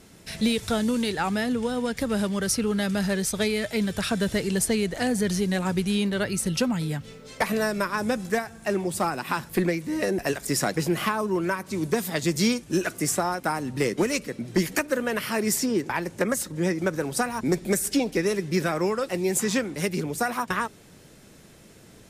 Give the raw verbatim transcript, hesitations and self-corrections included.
لقانون الأعمال. وواكبها مراسلنا ماهر صغير أين تحدث إلى السيد آزر زين العابدين رئيس الجمعية. احنا مع مبدأ المصالحة في الميدان الاقتصادي باش نحاولوا نعطيوا دفع جديد للاقتصاد تاع البلاد، ولكن بقدر ما حريصين على التمسك بهذه مبدأ المصالحة متمسكين كذلك بضرورة أن ينسجم هذه المصالحة مع